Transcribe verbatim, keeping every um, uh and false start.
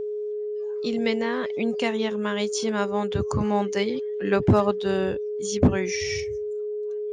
Il mena une carrière maritime avant de commander le port de Zeebrugge.